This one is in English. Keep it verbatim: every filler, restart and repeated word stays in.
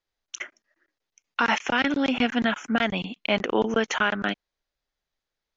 I finally have enough money and all the time I need.